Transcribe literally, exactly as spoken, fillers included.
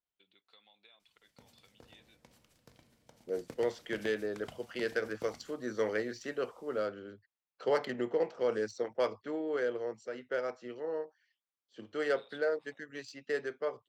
de commander un truc entre midi et deux. Je pense que les, les, les propriétaires des fast-food, ils ont réussi leur coup là. Je crois qu'ils nous contrôlent. Elles sont partout et elles rendent ça hyper attirant. Surtout, il y a Bien plein sûr. de publicités de partout.